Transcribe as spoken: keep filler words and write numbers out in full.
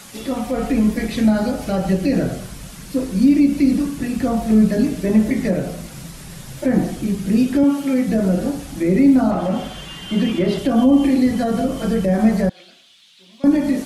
ಕಾಂಫರ್ಟ್ infection ಆಗೋ ಸಾಧ್ಯತೆ ಇರುತ್ತೆ. ಸೊ ಈ ರೀತಿ ಇದು ಪ್ರೀಕಾಮ್ ಫ್ಲೂಯಿಡ್ ಅಲ್ಲಿ ಬೆನಿಫಿಟ್ ಇರುತ್ತೆ. ಫ್ರೆಂಡ್ಸ್, ಈ ಪ್ರೀಕಾಮ್ ಫ್ಲೂಯಿಡ್ ಅನ್ನೋದು ವೆರಿ ನಾರ್ಮಲ್. ಇದು ಎಷ್ಟು ಅಮೌಂಟ್ ರಿಲೀಸ್ ಆದರೂ ಅದು ಡ್ಯಾಮೇಜ್ ಆಗಿಲ್ಲ. ತುಂಬಾ